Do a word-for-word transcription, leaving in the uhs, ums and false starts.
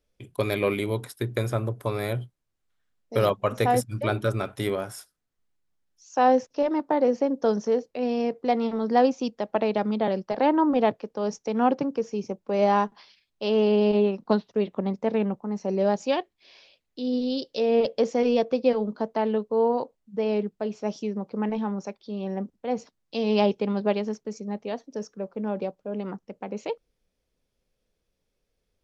y con el olivo que estoy pensando poner, pero Sí, ¿y aparte que sabes sean qué? plantas nativas. ¿Sabes qué me parece? Entonces, eh, planeemos la visita para ir a mirar el terreno, mirar que todo esté en orden, que sí se pueda eh, construir con el terreno con esa elevación. Y eh, ese día te llevo un catálogo del paisajismo que manejamos aquí en la empresa. Eh, ahí tenemos varias especies nativas, entonces creo que no habría problema, ¿te parece?